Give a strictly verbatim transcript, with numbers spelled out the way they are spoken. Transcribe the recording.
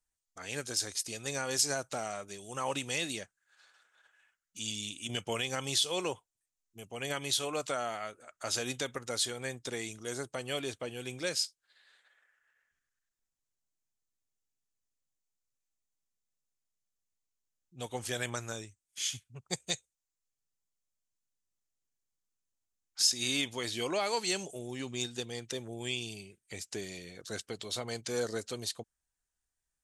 Imagínate, se extienden a veces hasta de una hora y media y, y me ponen a mí solo. Me ponen a mí solo a, tra- a hacer interpretación entre inglés-español y español-inglés. No confían en más nadie. Sí, pues yo lo hago bien, muy humildemente, muy este, respetuosamente del resto de mis compañeros.